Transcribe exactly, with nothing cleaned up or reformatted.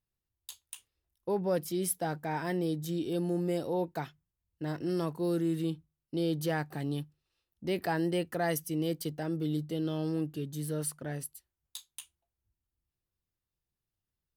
Ụbọchị Ista ka a na-eji emume ụka na nnọkọ oriri na-eji akanye, dịka Ndị Kraịst na-echeta mbilite n'ọnwụ nke Jizọs Kraịst.